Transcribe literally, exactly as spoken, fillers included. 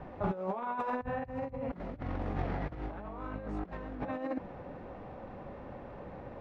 Otherwise